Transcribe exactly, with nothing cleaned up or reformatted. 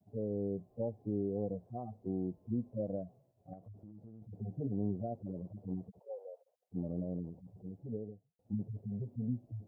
che poche ore fa su Twitter ha fatto un'intervista non usata la votazione non è una votazione che deve, mi